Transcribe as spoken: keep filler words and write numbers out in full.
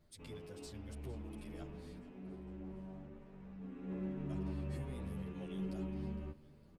Kirjoittaisit sinne myös tuommoitkirja hyvin, hyvin monilta